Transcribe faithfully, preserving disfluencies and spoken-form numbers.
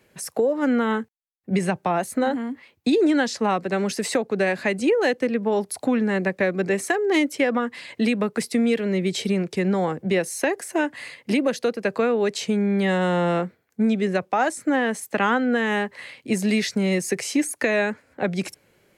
скованно, безопасно. Uh-huh. И не нашла, потому что все, куда я ходила, это либо олдскульная такая бэ дэ эс эм-ная тема, либо костюмированные вечеринки, но без секса, либо что-то такое очень э, небезопасное, странное, излишне сексистское, объективное.